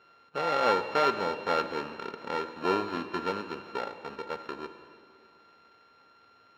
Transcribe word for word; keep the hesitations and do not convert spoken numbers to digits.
Uh, cardinal pattern as rosely presented itself in the exodus.